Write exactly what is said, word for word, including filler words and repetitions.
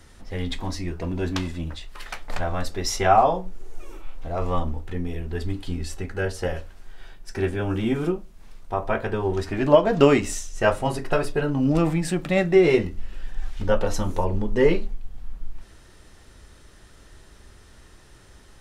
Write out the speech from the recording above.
Se a gente conseguiu, estamos em dois mil e vinte. Gravar um especial, gravamos primeiro, dois mil e quinze, tem que dar certo. Escrever um livro, papai, cadê o... Eu escrevi logo é dois. Se a Afonso que estava esperando um, eu vim surpreender ele. Mudar para São Paulo, mudei.